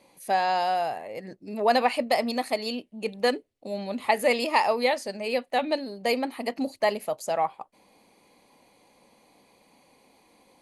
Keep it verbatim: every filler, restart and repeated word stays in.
ف ال وأنا باحب أمينة خليل جدًا ومنحازة ليها أوي عشان هي بتعمل دايمًا حاجات مختلفة بصراحة.